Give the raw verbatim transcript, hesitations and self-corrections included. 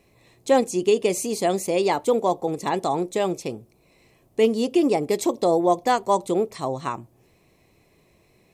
將自己嘅思想寫入中國共產黨章程，並以驚人嘅速度獲得各種頭銜。